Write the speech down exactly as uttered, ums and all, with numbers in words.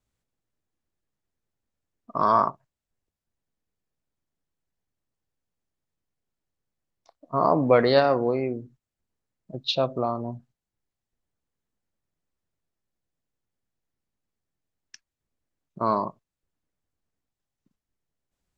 हाँ। हाँ बढ़िया, वही अच्छा प्लान है। हाँ।